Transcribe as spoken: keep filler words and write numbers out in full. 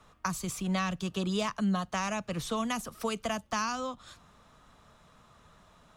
asesinar, que quería matar a personas, fue tratado